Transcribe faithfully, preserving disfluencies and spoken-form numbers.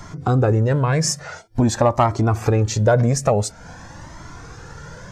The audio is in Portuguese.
A Andaline é mais, por isso que ela está aqui na frente da lista.